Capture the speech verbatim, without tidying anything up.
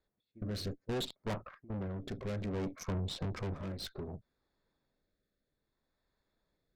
She was the first black female to graduate from Central High School.